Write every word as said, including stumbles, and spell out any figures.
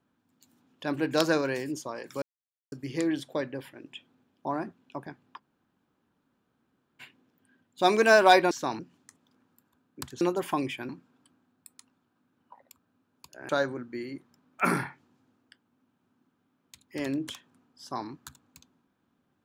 Template does have array inside, but the behavior is quite different. All right, okay. So I'm gonna write on sum, which is another function. And try will be int sum.